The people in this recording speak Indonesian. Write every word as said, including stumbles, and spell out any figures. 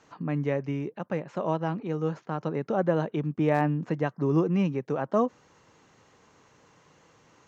menjadi apa ya, seorang ilustrator itu adalah impian sejak dulu nih gitu atau